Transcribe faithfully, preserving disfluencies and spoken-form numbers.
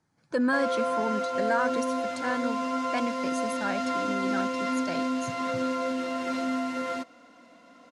The merger formed the largest fraternal benefit society in the United States.